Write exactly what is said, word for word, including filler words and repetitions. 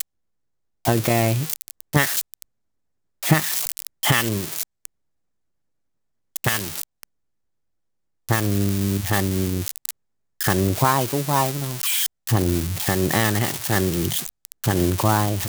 Ok. Ha. Ha. Hành. Hành. Hành. Hành. Hành khoai cũng khoai đúng không? Hành. Hành A nè. Hành. Hành khoai.